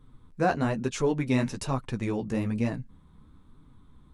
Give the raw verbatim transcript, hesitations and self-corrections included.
That night the troll began to talk to the old dame again.